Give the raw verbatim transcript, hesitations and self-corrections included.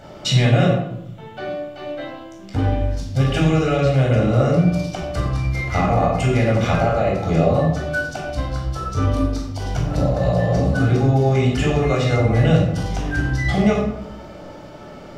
지면은 왼쪽으로 들어가시면은 바로 앞쪽에는 바다가 있고요. 어, 그리고 이쪽으로 가시다 보면은 통역